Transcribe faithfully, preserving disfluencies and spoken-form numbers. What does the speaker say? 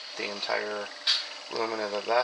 the entire lumen of the vessel.